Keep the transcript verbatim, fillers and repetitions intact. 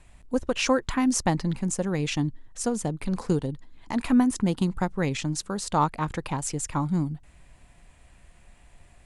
with but short time spent in consideration, so Zeb concluded, and commenced making preparations for a stalk after Cassius Calhoun.